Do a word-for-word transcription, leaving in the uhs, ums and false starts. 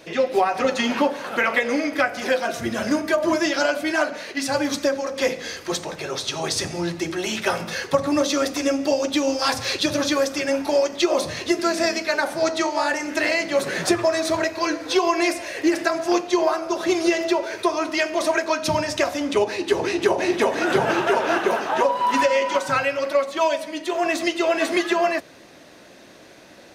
Yo cuatro, cinco, pero que nunca llega al final, nunca puede llegar al final. ¿Y sabe usted por qué? Pues porque los yoes se multiplican, porque unos yoes tienen polloas y otros yoes tienen collos, y entonces se dedican a folloar entre ellos, se ponen sobre colchones y están folloando, gimiendo todo el tiempo sobre colchones que hacen yo, yo, yo, yo, yo, yo, yo, yo, y de ellos salen otros yoes, millones, millones, millones.